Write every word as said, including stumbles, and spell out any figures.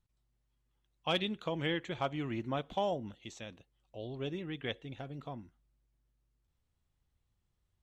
"I didn't come here to have you read my palm," he said, already regretting having come.